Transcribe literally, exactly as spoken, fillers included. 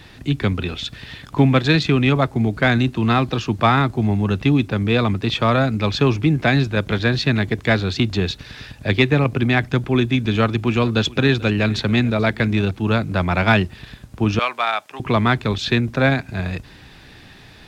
i Cambrils. Convergència i Unió va convocar a nit un altre sopar commemoratiu i també a la mateixa hora dels seus vint anys de presència, en aquest cas a Sitges. Aquest era el primer acte polític de Jordi Pujol després del llançament de la candidatura de Maragall. Pujol va proclamar que el centre... Eh,